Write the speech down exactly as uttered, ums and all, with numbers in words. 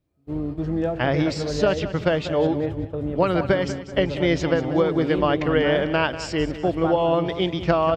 Uh, he's such a professional, one of the best engineers I've ever worked with in my career, and that's in Formula One, IndyCar.